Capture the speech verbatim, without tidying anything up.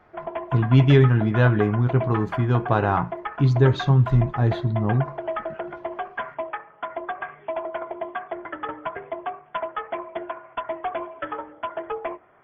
El vídeo inolvidable y muy reproducido para "Is There Something I Should Know?".